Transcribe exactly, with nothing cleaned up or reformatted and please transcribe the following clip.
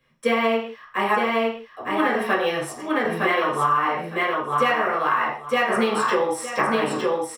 Day, I have day, I one have of the funniest, one of the funniest men alive, men alive, dead or alive, dead or alive. His name's Joel Stein. His name's Joel